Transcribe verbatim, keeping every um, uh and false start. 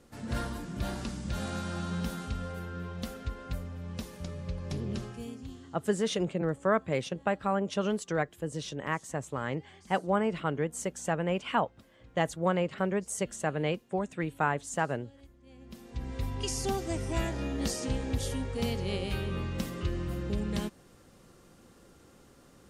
A physician can refer a patient by calling Children's Direct Physician Access Line at one eight hundred, six seven eight, HELP. That's one eight hundred, six seven eight, four three five seven.